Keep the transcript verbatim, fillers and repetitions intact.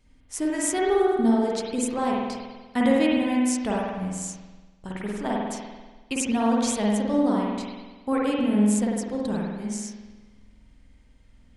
So the symbol of knowledge is light, and of ignorance darkness. But reflect, is knowledge sensible light, or ignorance sensible darkness?